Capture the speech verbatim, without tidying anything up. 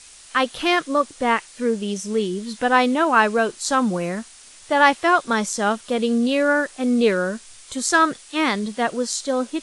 I can't look back through these leaves, but I know I wrote somewhere that I felt myself getting nearer and nearer to some end that was still hidden.